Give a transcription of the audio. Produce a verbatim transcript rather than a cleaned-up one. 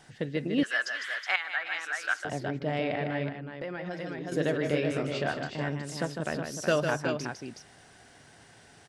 I didn't use it, and I use this stuff every day, and I and I my husband uses it every day on the show, and stuff that I'm so happy to